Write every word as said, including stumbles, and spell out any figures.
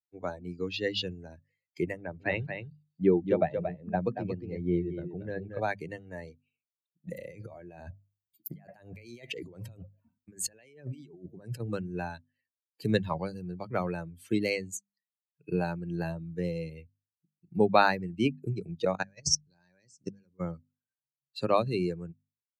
và negotiation là kỹ năng đàm phán. Dù cho bạn bạn làm bất kỳ ngành nghề gì thì bạn cũng nên có ba kỹ năng này để gọi là gia tăng cái giá trị của bản thân. Mình sẽ lấy ví dụ của bản thân mình là khi mình học thì mình bắt đầu làm freelance, là mình làm về mobile, mình viết ứng dụng cho iOS, là iOS developer. Sau đó thì mình